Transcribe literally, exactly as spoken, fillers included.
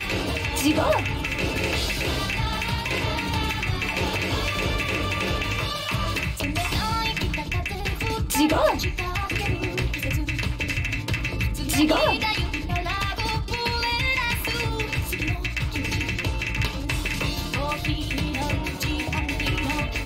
違う。違う。違う。